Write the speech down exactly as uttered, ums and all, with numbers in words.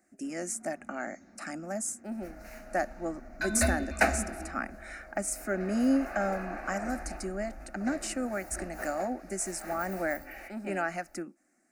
ideas that are timeless, mm-hmm. that will withstand the test of time. As for me, um, I love to do it. I'm not sure where it's going to go. This is one where, mm-hmm. you know, I have to